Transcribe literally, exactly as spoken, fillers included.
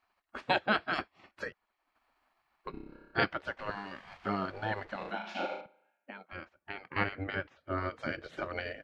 I particularly uh, name convention, and, and I admit uh, to age seventy,